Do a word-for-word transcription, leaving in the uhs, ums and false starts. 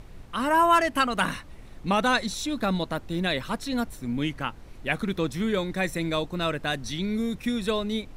現れたのだ。まだいっしゅうかんも経っていないはちがつむいか、ヤクルトじゅうよんかいせんが行われた神宮球場に